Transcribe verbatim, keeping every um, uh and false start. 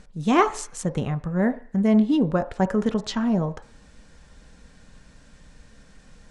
"Yes," said the emperor, and then he wept like a little child.